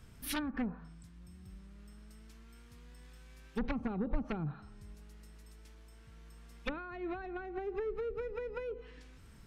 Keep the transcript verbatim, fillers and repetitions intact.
Saca! Vou passar, vou passar. Vai, vai, vai, vai, vai, vai, vai, vai, vai.